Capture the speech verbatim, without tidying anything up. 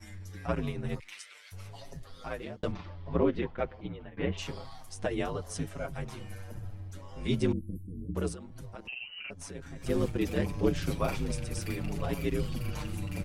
Орлиное гнездо. А рядом, вроде как и ненавязчиво, стояла цифра один. Видимо, таким образом администрация хотела придать больше важности своему лагерю.